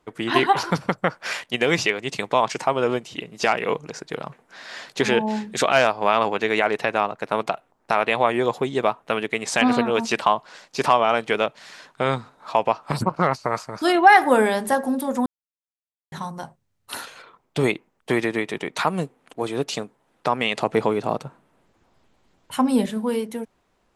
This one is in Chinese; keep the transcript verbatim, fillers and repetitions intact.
不一定，你能行，你挺棒，是他们的问题，你加油，类似这样。就是哦，你说，哎呀，完了，我这个压力太大了，给他们打打个电话，约个会议吧，他们就给你三十分钟的嗯，鸡汤，鸡汤完了，你觉得，嗯，好吧，所以外国人在工作中汤的。对对对对对对，他们我觉得挺当面一套背后一套的。他们也是会就是。